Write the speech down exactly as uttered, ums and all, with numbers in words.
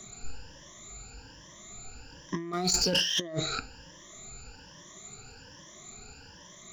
Мастер-шеф.